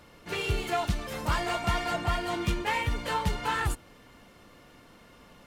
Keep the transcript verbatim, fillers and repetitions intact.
Ballo, ballo, ballo, mi invento un passo.